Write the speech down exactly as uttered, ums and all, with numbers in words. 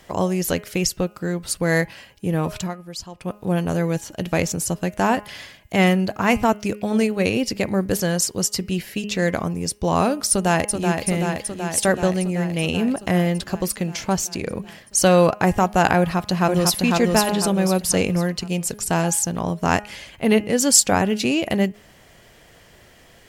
all these like Facebook groups where, you know, photographers helped one another with advice and stuff like that. And I thought the only way to get more business was to be featured on these blogs so that so you that, can so that, so that, start so building that, your so name that, so that, and so couples that, can so trust that, you. So I thought that I would have to have those have featured have those, badges on my website in order to gain success and all of that. And it is a strategy, and it